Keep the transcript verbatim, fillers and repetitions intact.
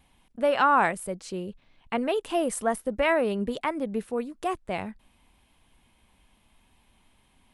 "They are," said she, "and make haste lest the burying be ended before you get there."